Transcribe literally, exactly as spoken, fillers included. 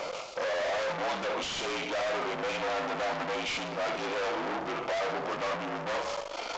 Uh, I'm one that was saved out of a mainline denomination. I did have a little bit of Bible, but not even enough.